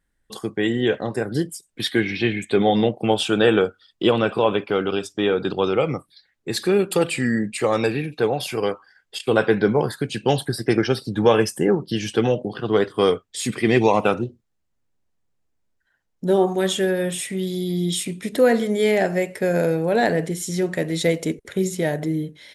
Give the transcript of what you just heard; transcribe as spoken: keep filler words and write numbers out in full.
d'autres pays interdites, puisque jugées justement non conventionnelles et en accord avec euh, le respect euh, des droits de l'homme. Est-ce que toi, tu, tu as un avis justement sur, euh, sur la peine de mort? Est-ce que tu penses que c'est quelque chose qui doit rester ou qui justement au contraire doit être euh, supprimé, voire interdit? Non, moi je, je suis je suis plutôt alignée avec euh, voilà la décision qui a déjà été prise il y a des